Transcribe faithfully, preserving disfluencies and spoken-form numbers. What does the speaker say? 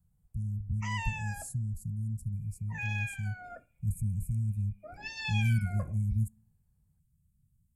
the one that was sourced on the internet or something there, so I thought if I ever load of it there with